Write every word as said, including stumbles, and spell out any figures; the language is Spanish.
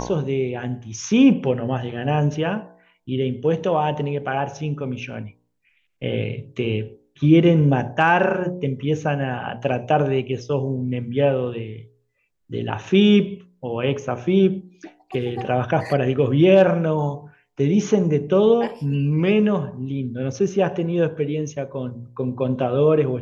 de anticipo nomás de ganancia y de impuesto vas a tener que pagar cinco millones. Eh, te quieren matar, te empiezan a tratar de que sos un enviado de, de la F I P o ex A F I P, que trabajás para el gobierno, te dicen de todo menos lindo. No sé si has tenido experiencia con, con contadores o